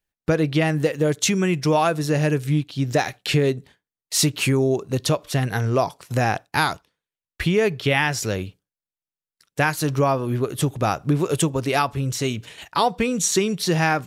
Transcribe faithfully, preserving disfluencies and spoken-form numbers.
But again, th there are too many drivers ahead of Yuki that could secure the top ten and lock that out. Pierre Gasly, that's a driver we've got to talk about. We've got to talk about the Alpine team. Alpine seem to have